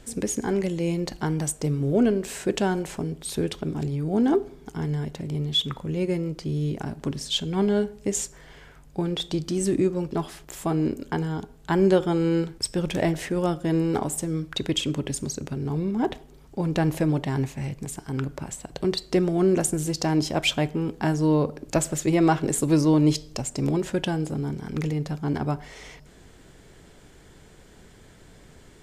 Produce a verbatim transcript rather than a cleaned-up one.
Das ist ein bisschen angelehnt an das Dämonenfüttern von Zödre Malione, einer italienischen Kollegin, die buddhistische Nonne ist und die diese Übung noch von einer anderen spirituellen Führerin aus dem tibetischen Buddhismus übernommen hat und dann für moderne Verhältnisse angepasst hat. Und Dämonen lassen Sie sich da nicht abschrecken. Also das, was wir hier machen, ist sowieso nicht das Dämonenfüttern, sondern angelehnt daran. Aber